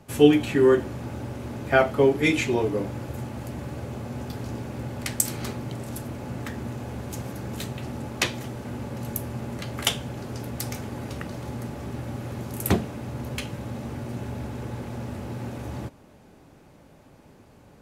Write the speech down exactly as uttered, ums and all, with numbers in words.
fully cured Hapco H logo.